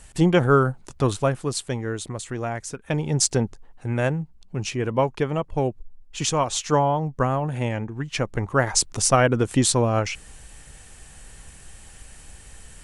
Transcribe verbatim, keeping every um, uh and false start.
It seemed to her that those lifeless fingers must relax at any instant, and then, when she had about given up hope, she saw a strong, brown hand reach up and grasp the side of the fuselage.